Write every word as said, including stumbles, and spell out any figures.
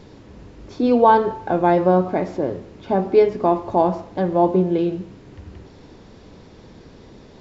T One Arrival Crescent Champions Golf Course and Robin Lane